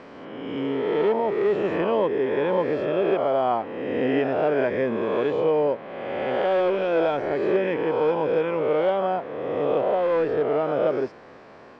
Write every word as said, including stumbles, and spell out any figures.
que se note, queremos que se note para el bienestar de la gente. Por eso, en cada una de las acciones que podemos tener un programa, en Tostado ese programa está presente.